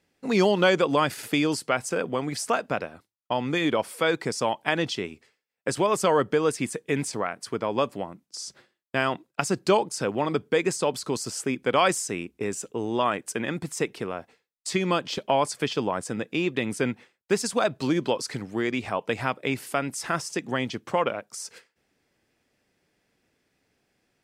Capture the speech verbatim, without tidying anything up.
We all know that life feels better when we've slept better. Our mood, our focus, our energy, as well as our ability to interact with our loved ones. Now, as a doctor, one of the biggest obstacles to sleep that I see is light, and in particular, too much artificial light in the evenings. And this is where BlueBlox can really help. They have a fantastic range of products